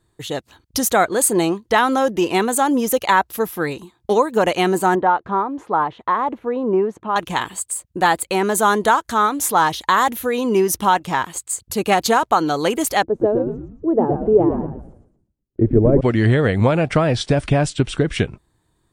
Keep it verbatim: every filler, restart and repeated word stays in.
To start listening, download the Amazon Music app for free or go to amazon.com slash ad-free news podcasts. That's amazon.com slash ad-free news podcasts to catch up on the latest episodes without the ads. If you like what you're hearing, why not try a StephCast subscription?